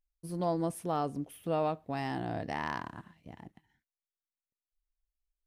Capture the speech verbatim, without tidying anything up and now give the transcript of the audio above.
Uzun olması lazım. Kusura bakma yani öyle. Yani.